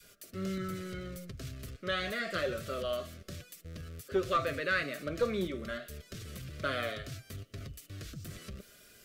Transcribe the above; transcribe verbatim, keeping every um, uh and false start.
อืมนายแน่ใจเหรอเซอร์ลอฟคือความเป็นไปได้เนี่ยมันก็มีอยู่นะแต่